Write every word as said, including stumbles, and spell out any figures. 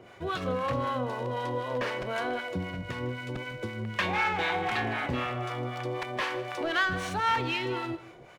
Whoa. When I saw you